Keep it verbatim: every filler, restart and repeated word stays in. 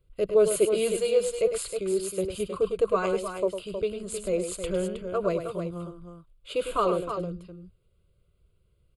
It was the easiest excuse that he could devise for keeping his face turned away from her. She followed him.